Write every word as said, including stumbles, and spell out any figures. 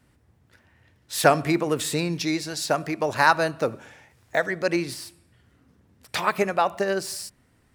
Some people have seen Jesus, some people haven't. The, everybody's talking about this.